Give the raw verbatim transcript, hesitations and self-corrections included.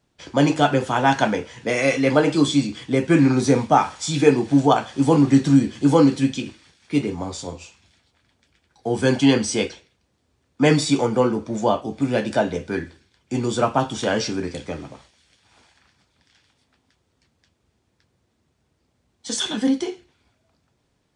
Manika ben fala kame, les, les Maliens aussi, les peuples ne nous aiment pas. S'ils viennent au pouvoir, ils vont nous détruire, ils vont nous truquer. Que des mensonges. Au vingt et unième siècle, même si on donne le pouvoir au plus radical des peuples, il n'osera pas toucher à un cheveu de quelqu'un là-bas. C'est ça la vérité.